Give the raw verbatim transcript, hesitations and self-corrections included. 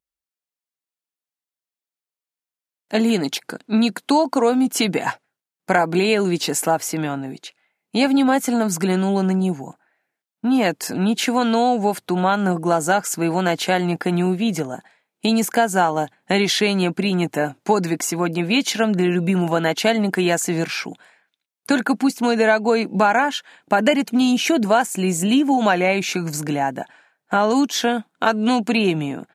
«Линочка, никто, кроме тебя», — проблеял Вячеслав Семенович. Я внимательно взглянула на него. Нет, ничего нового в туманных глазах своего начальника не увидела и не сказала: «Решение принято, подвиг сегодня вечером для любимого начальника я совершу. Только пусть мой дорогой бараш подарит мне еще два слезливо умоляющих взгляда, а лучше одну премию